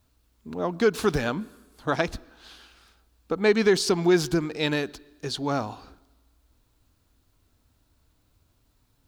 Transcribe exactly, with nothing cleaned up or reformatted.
Well, good for them, right? But maybe there's some wisdom in it as well.